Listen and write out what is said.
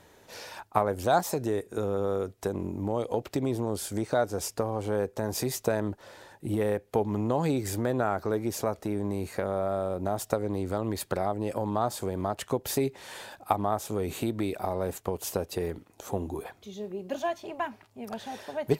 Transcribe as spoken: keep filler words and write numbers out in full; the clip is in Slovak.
Ale v zásade ten môj optimizmus vychádza z toho, že ten systém je po mnohých zmenách legislatívnych nastavený veľmi správne. On má svoje mačkopsy a má svoje chyby, ale v podstate funguje. Čiže vydržať iba je vaša odpoveď? Veď